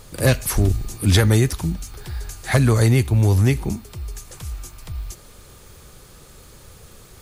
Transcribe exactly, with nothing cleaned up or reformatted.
اقفوا لجمعيتكم، حلوا عينيكم وأذنيكم،